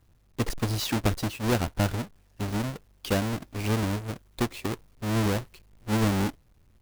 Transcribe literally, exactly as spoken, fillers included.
Exposition particulière à Paris, Lille, Cannes, Genève, Tokyo, New York, Miami,